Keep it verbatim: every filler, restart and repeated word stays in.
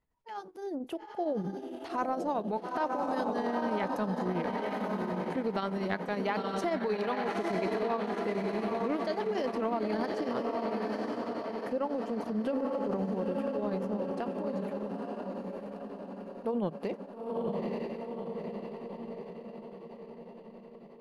는 조금 달아서 먹다 보면은 약간 물려. 그리고 나는 약간 야채 뭐 이런 것도 되게 좋아하기 때문에 물론 짜장면에 들어가긴 하지만 그런 거 좀 건져먹고 그런 거를 좋아해서 짬뽕이 더 좋아. 너는 어때?